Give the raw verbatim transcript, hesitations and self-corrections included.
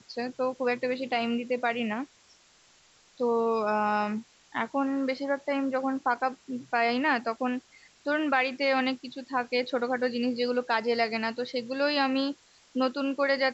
হচ্ছে, তো খুব একটা বেশি টাইম দিতে পারি না। তো আহ এখন বেশিরভাগ টাইম যখন ফাঁকা পাই না, তখন ধরুন বাড়িতে অনেক কিছু থাকে ছোটখাটো জিনিস যেগুলো কাজে লাগে না, তো সেগুলোই আমি নতুন করে যাতে